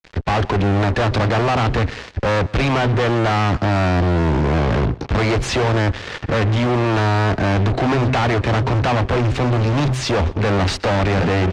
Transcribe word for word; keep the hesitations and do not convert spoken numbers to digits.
palco di un teatro a Gallarate eh, prima della eh, proiezione eh, di un eh, documentario che raccontava poi in fondo l'inizio della storia dei